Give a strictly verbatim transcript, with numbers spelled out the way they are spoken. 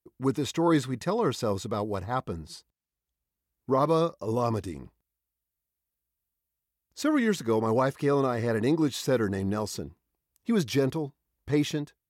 with the stories we tell ourselves about what happens. Rabah Alameddin. Several years ago, my wife Gail and I had an English setter named Nelson. He was gentle, patient,